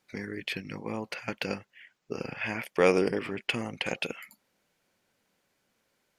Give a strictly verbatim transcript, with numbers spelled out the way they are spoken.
married to Noel Tata, the half-brother of Ratan Tata.